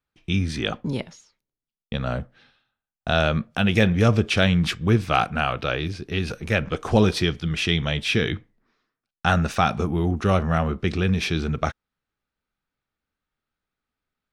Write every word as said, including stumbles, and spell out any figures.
easier. Yes. You know, um, and again, the other change with that nowadays is, again, the quality of the machine-made shoe and the fact that we're all driving around with big lineages in the back.